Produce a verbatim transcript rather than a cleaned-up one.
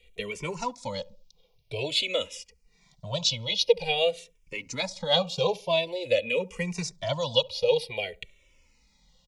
There was no help for it. Go she must. And when she reached the palace, they dressed her out so finely that no princess ever looked so smart.